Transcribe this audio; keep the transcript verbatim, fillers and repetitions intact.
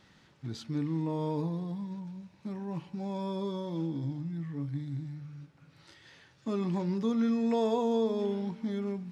بسم الله الرحمن الرحيم الحمد لله رب